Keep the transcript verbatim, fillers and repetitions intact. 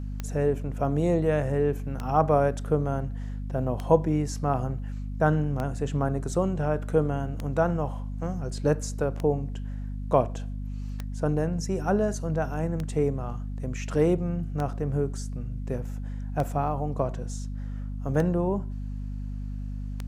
helfen, Familie helfen, Arbeit kümmern, dann noch Hobbys machen, dann sich um meine Gesundheit kümmern und dann noch ne, als letzter Punkt Gott. Sondern sieh alles unter einem Thema, dem Streben nach dem Höchsten, der Erfahrung Gottes. Und wenn du